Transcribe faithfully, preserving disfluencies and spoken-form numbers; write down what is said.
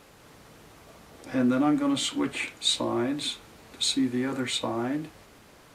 And then I'm going to switch sides to see the other side.